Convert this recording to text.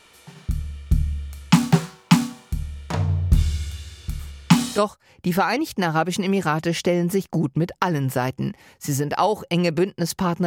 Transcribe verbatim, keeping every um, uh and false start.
Doch die Vereinigten Arabischen Emirate stellen sich gut mit allen Seiten. Sie sind auch enge Bündnispartner